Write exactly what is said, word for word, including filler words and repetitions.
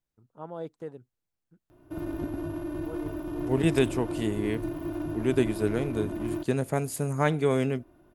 Ama ekledim. Bully de çok iyi. Bully de güzel oyun da. Yüzüklerin Efendisi'nin hangi oyunu